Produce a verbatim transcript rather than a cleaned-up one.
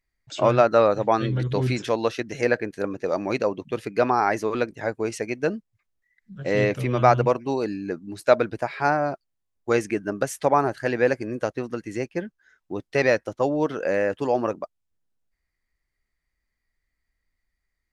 اه لا، ده طبعا محتاج بالتوفيق مجهود. ان شاء الله. شد حيلك انت لما تبقى معيد او دكتور في الجامعه، عايز اقول لك دي حاجه كويسه جدا. آه، أكيد فيما بعد طبعا. برضو المستقبل بتاعها كويس جدا، بس طبعا هتخلي بالك ان انت هتفضل تذاكر وتتابع التطور آه، طول عمرك بقى.